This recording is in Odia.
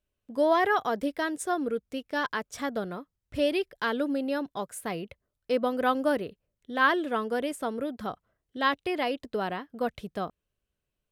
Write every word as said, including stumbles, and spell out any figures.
ଗୋଆର ଅଧିକାଂଶ ମୃତ୍ତିକା ଆଚ୍ଛାଦନ ଫେରିକ୍ ଆଲୁମିନିୟମ ଅକ୍ସାଇଡ୍ ଏବଂ ରଙ୍ଗରେ ଲାଲ୍ ରଙ୍ଗରେ ସମୃଦ୍ଧ ଲାଟେରାଇଟ୍ ଦ୍ୱାରା ଗଠିତ ।